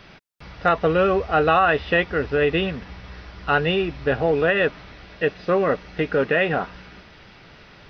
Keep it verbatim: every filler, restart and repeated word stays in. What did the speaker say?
Tapalu alai shaker zaydim, ani beholev etzor pikodeha.